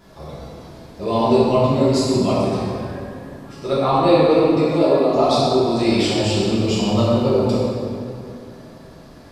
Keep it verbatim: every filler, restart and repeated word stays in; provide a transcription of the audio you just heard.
এবং আমাদের কন্টিনিউ স্তূপ বাড়তে থাকে। সুতরাং আমরা এবার উদ্দীপ্ত এবং আমরা আশা করবো যে এই সমস্যাগুলো সমাধান হবে এবং